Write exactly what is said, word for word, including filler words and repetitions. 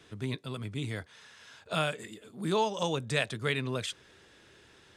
to be, let me be here. Uh, we all owe a debt to great intellectuals.